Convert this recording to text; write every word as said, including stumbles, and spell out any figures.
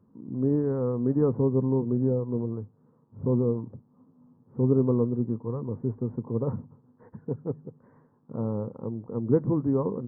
మీ media సోదరులు media మిమ్మల్ని సోదరు సోదరి మళ్ళందరికీ కూడా మా సిస్టర్స్ కూడా I'm grateful to you all.